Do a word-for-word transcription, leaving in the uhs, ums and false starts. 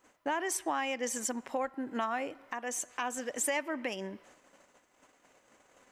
That is why it is as important now as it has ever been